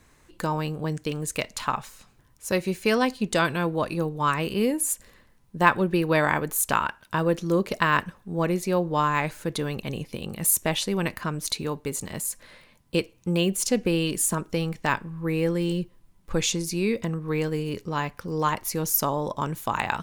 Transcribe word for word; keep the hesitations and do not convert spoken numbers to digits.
going when things get tough. So if you feel like you don't know what your why is, that would be where I would start. I would look at what is your why for doing anything, especially when it comes to your business. It needs to be something that really pushes you and really like lights your soul on fire.